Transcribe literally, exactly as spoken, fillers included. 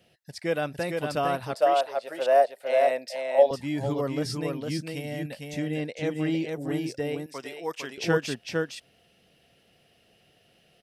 That's good. I'm That's thankful, good. I'm Todd. Thankful, I appreciate, I appreciate you, for that. you for that. And, and all of you who are listening, who are listening you, can you can tune in every, every Wednesday, Wednesday for the Orchard, for the Church, Orchard Church